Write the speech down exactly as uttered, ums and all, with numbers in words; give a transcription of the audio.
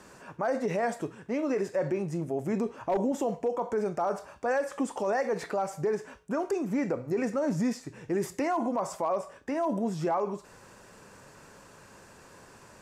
Mas de resto, nenhum deles é bem desenvolvido, alguns são pouco apresentados, parece que os colegas de classe deles não têm vida, eles não existem, eles têm algumas falas, têm alguns diálogos,